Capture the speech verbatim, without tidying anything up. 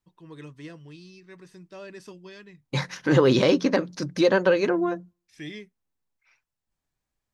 Como que los veía muy representados en esos weones. Me voy ahí, que tus tíos eran rockeros, weón. Sí.